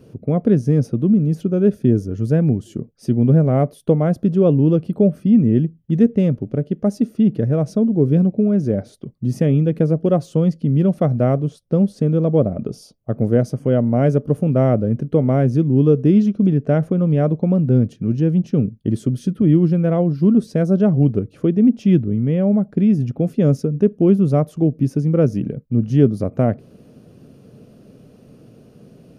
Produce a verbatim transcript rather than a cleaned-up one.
com a presença do ministro da Defesa, José Múcio. Segundo relatos, Tomás pediu a Lula que confie nele e dê tempo para que pacifique a relação do governo com o Exército. Disse ainda que as apurações que miram fardados estão sendo elaboradas. A conversa foi a mais aprofundada entre Tomás e Lula desde que o militar foi nomeado comandante, no dia vinte e um. Ele substituiu o general Júlio César de Arruda, que foi demitido em meio a uma crise de confiança depois dos atos golpistas em Brasília. No dia dos ataques,